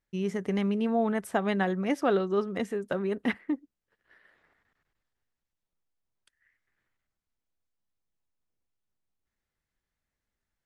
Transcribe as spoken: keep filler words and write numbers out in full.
Y se tiene mínimo un examen al mes o a los dos meses también.